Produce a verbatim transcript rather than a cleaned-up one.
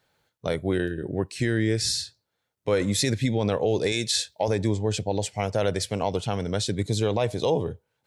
Like we're we're curious. But you see the people in their old age, all they do is worship Allah subhanahu wa ta'ala. They spend all their time in the masjid because their life is over.